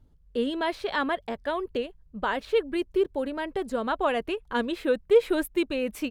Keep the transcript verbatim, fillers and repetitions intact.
এই মাসে আমার অ্যাকাউন্টে বার্ষিক বৃত্তির পরিমাণটা জমা পড়াতে আমি সত্যিই স্বস্তি পেয়েছি।